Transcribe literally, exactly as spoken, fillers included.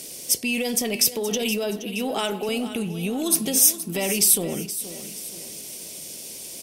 experience and exposure you are, you are going to use this very soon.